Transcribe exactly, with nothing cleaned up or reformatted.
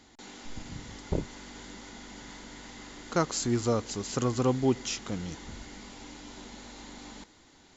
как связаться с разработчиками